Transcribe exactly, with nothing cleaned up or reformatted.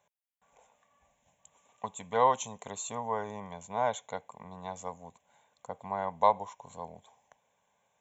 У тебя очень красивое имя, знаешь, как меня зовут, как мою бабушку зовут?